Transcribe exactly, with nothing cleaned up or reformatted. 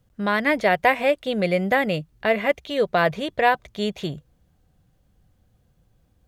माना जाता है कि मिलिंदा ने अर्हत की उपाधि प्राप्त की थी।